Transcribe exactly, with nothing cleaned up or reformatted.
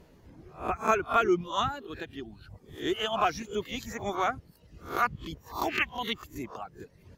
Pas, pas le moindre tapis rouge. Et, et en bas, juste au pied, qui c'est qu'on voit? Brad Pitt, complètement dépité, Brad.